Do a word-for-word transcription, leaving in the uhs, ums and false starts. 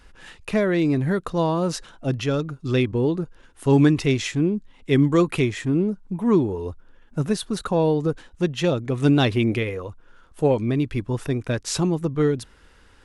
carrying in her claws a jug labeled Fomentation, Embrocation, Gruel. This was called the Jug of the Nightingale, for many people think that some of the birds